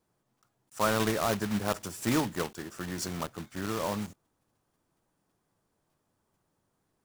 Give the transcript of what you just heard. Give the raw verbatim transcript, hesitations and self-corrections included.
Finally, I didn't have to feel guilty for using my computer on